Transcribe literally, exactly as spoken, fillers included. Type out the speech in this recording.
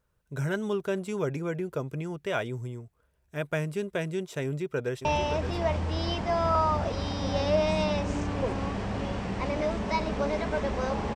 घणनि मुल्कनि जूं वॾियूं वॾियूं कंपनियूं उते आयूं हुयूं ऐं पंहिंजियुनि पंहिंजियुनि शयुनि जी प्रदर्शनी कई।